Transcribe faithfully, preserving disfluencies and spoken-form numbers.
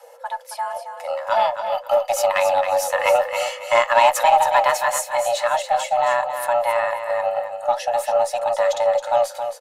Genau, um ein bisschen Eigenbewusstsein. Äh, aber jetzt reden wir über das, was die Schauspielschüler von der ähm, Hochschule für Musik und Darstellende Kunst